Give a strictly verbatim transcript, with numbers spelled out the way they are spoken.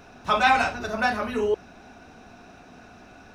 ทำได้ไหมล่ะถ้าเกิดทำได้ทำให้ดู